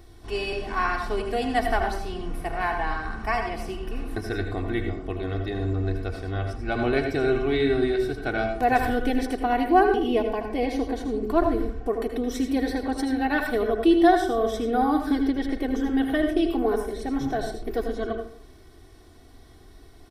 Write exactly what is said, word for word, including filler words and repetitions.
Que a Xoito ainda estaba sin cerrar a calle, así que... Se les complica porque no tienen dónde estacionarse. La molestia del ruido y eso estará... Para que lo tienes que pagar igual y aparte eso que es un incordio, porque tú si tienes el coche en el garaje o lo quitas o si no te ves que tienes una emergencia y ¿cómo haces? Llamas taxi. Entonces yo lo...